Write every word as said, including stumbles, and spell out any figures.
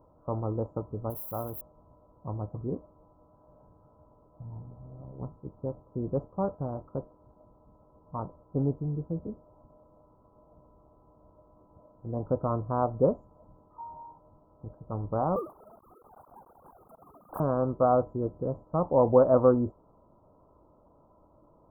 from my list of devices on my computer. Uh, once we get to this part, uh, click on imaging devices, and then click on have disk, and click on browse, and browse to your desktop or wherever you